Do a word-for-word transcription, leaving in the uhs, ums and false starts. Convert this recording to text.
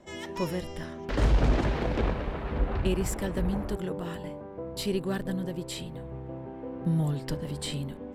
Povertà e riscaldamento globale ci riguardano da vicino, molto da vicino.